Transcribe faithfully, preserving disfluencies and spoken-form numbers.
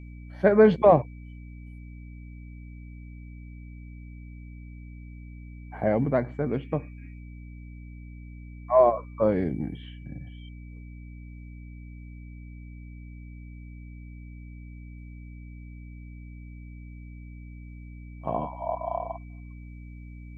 Eh ben, je sais. حيوان عكسات قشطة. اه طيب مش مش اه